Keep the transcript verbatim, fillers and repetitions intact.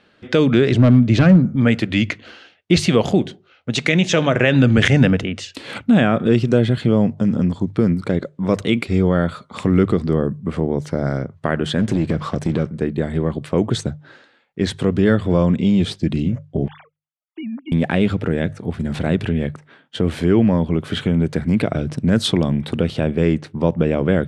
methode is mijn designmethodiek, is die wel goed? Want je kan niet zomaar random beginnen met iets. Nou ja, weet je, daar zeg je wel een, een goed punt. Kijk, wat ik heel erg gelukkig door bijvoorbeeld uh, een paar docenten die ik heb gehad, die, dat, die daar heel erg op focusten, is probeer gewoon in je studie of in je eigen project of in een vrij project zoveel mogelijk verschillende technieken uit. Net zolang totdat jij weet wat bij jou werkt.